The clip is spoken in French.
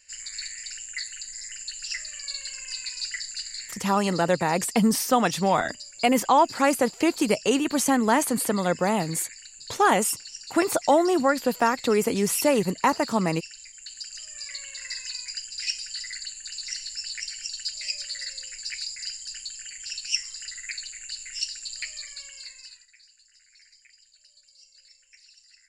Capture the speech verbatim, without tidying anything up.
Italian leather bags, and so much more. And is all priced at fifty to eighty percent less than similar brands. Plus, Quince only works with factories that use safe and ethical manufacturing.